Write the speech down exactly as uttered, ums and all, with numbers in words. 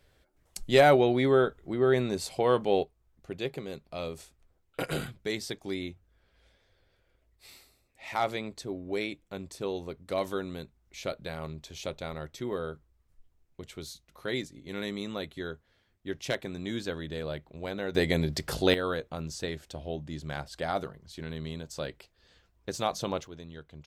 Yeah, well, we were we were in this horrible predicament of basically having to wait until the government shut down to shut down our tour, which was crazy. You know what I mean? Like you're you're checking the news every day, like when are they going to declare it unsafe to hold these mass gatherings? You know what I mean? It's like it's not so much within your control.